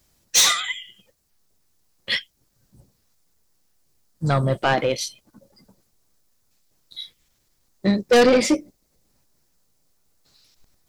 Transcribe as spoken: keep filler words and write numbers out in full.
No me parece. En teoría, sí.